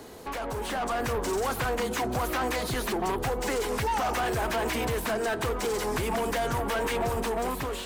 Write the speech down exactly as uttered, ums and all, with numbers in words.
Shabanubi wasange chupu wasange chisuma kope Babanda bandire sana tote Imunda luba ndi mundu musoshi